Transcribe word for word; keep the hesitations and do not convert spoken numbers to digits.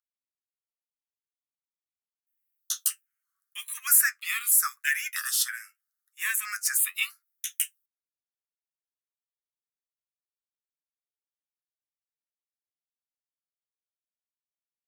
Uku bisa biyar sau ɗari da ashirin ya zama casa'in?